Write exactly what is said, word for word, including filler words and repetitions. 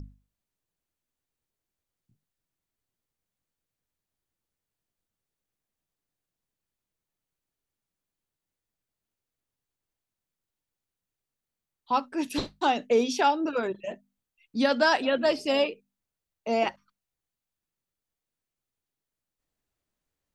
Hakikaten Eyşan da öyle. Ya da ya da şey e,